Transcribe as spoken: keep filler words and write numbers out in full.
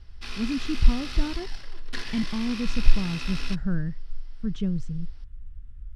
Wasn't she Paul's daughter? And all this applause was for her, for Josie.